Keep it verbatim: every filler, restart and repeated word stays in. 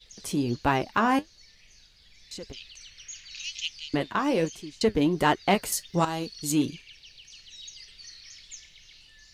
to you by I Shipping at I O T shipping dot X Y Z.